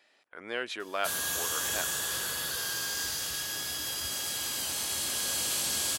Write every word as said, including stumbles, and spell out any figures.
And there's your last quarter half.